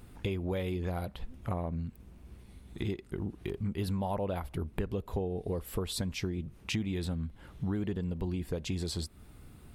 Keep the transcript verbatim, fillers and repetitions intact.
a way that um, it, it is modeled after biblical or first century Judaism, rooted in the belief that Jesus is